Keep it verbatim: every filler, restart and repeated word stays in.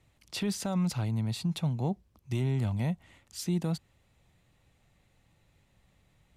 칠삼사이 님의 신청곡 닐 영의 See the